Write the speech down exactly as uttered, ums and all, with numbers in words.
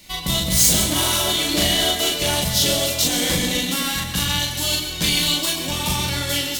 Somehow you never got your turn, and my eyes would fill with water and